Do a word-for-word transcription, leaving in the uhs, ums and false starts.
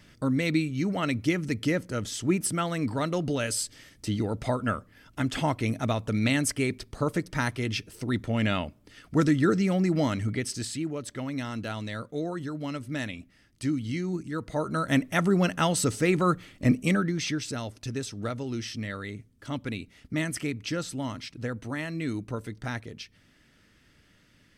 Or maybe you want to give the gift of sweet-smelling Grundle bliss to your partner. I'm talking about the Manscaped Perfect Package three point oh. Whether you're the only one who gets to see what's going on down there or you're one of many, do you, your partner, and everyone else a favor and introduce yourself to this revolutionary company. Manscaped just launched their brand new Perfect Package.